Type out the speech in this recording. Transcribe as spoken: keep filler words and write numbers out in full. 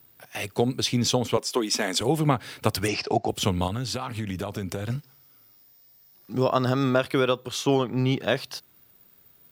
Hij komt misschien soms wat stoïcijns over, maar dat weegt ook op zo'n man. Hè. Zagen jullie dat intern? Ja, aan hem merken we dat persoonlijk niet echt.